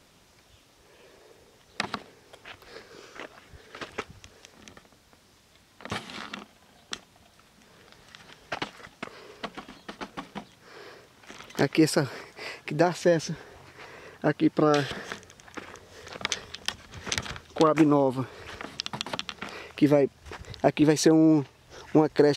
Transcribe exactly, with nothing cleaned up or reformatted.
Aqui essa que dá acesso aqui para Coab Nova, que vai aqui vai ser um uma creche